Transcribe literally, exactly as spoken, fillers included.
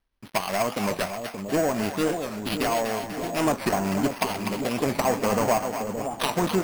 法然后怎么讲？如果你是比较那么讲一般的公众道德的话，它会是